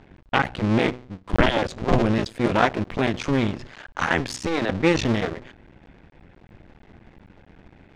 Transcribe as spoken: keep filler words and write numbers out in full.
I can make grass grow in this field. I can plant trees. I'm seeing a visionary.